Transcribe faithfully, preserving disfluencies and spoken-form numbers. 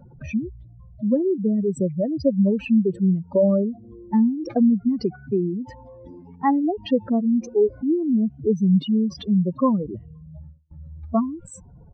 When there is a relative motion between a coil and a magnetic field, an electric current or E M F is induced in the coil. Parts